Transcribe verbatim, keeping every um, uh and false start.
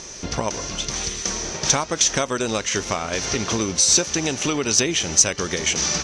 problems. Topics covered in Lecture five include sifting and fluidization segregation,